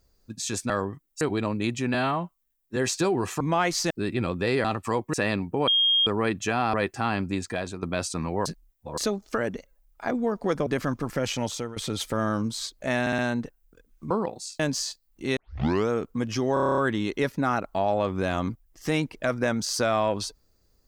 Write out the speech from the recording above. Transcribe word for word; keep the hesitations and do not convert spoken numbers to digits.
it's just not, we don't need you now. They're still referring, my, you know, they are not appropriate, saying, boy, the right job, right time, these guys are the best in the world. So, Fred, I work with all different professional services firms, and girls, and it, majority, if not all of them, think of themselves